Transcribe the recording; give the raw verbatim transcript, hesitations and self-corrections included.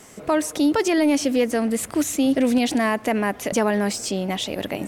Polski, podzielenia się wiedzą, dyskusji również na temat działalności naszej organizacji.